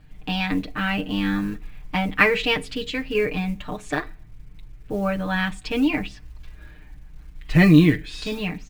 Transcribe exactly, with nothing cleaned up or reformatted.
and I am an Irish dance teacher here in Tulsa for the last ten years. Ten years? Ten years.